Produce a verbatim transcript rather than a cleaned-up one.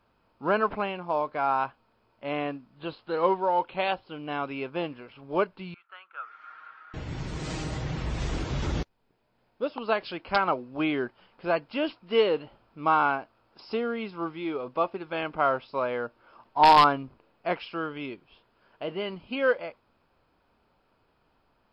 Renner playing Hawkeye, and just the overall cast of now the Avengers. What do you think of it? This was actually kind of weird, because I just did my series review of Buffy the Vampire Slayer on Extra Reviews. And then here at